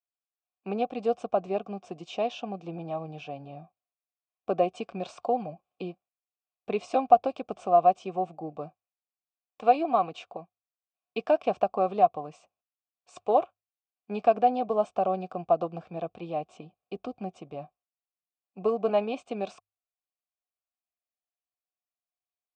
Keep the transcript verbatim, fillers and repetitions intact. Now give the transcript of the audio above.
Мне придется подвергнуться дичайшему для меня унижению. Подойти к Мирскому и при всем потоке поцеловать его в губы. Твою мамочку! И как я в такое вляпалась? Спор? Никогда не была сторонником подобных мероприятий, и тут на тебе. Был бы на месте Мирского.